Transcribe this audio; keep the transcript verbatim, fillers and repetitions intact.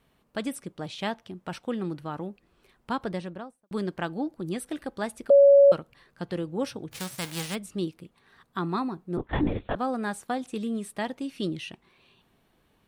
по детской площадке, по школьному двору. Папа даже брал с собой на прогулку несколько пластиковых которые Гоша учился объезжать змейкой, а мама мелками рисовала на асфальте линии старта и финиша